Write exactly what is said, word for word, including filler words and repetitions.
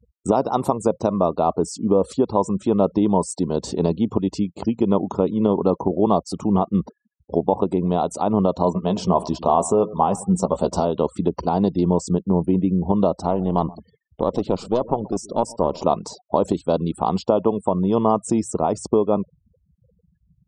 Seit Anfang September gab es über viertausendvierhundert Demos, die mit Energiepolitik, Krieg in der Ukraine oder Corona zu tun hatten. Pro Woche gingen mehr als hunderttausend Menschen auf die Straße, meistens aber verteilt auf viele kleine Demos mit nur wenigen hundert Teilnehmern. Deutlicher Schwerpunkt ist Ostdeutschland. Häufig werden die Veranstaltungen von Neonazis, Reichsbürgern